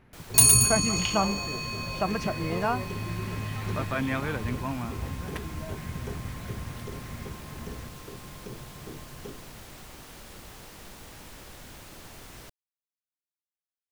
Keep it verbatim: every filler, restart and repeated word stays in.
佢要審審乜柒嘢啦？快快瞄起嚟情況嘛！